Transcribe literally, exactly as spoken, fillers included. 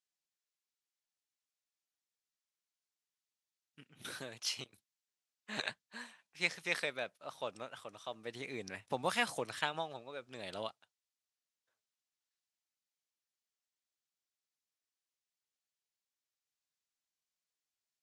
เออจริงพี่คพี่เคยแบบเออขนขนคอมไปที่อื่นไหมผมก็แค่ขนข้ามห้องผมก็แบบเหนื่อยแล้วอะ